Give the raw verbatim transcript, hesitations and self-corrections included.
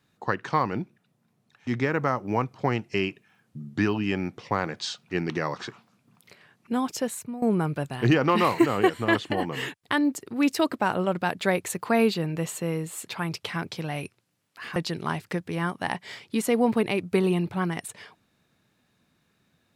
quite common, you get about one point eight billion planets in the galaxy. Not a small number then. Yeah, no, no, no, yeah, not a small number. And we talk about a lot about Drake's equation. This is trying to calculate how intelligent life could be out there. You say one point eight billion planets.